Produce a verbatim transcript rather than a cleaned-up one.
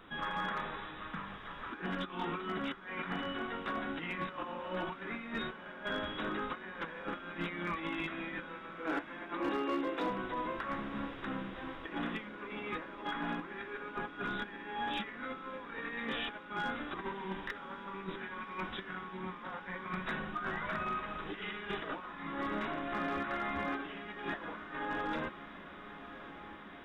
This over train, he's always there whenever you need a hand. If you need help with the situation, who comes into mind? He's one.